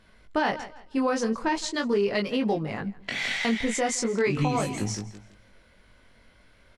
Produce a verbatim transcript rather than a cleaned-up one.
But he was unquestionably an able man, and possessed some great qualities.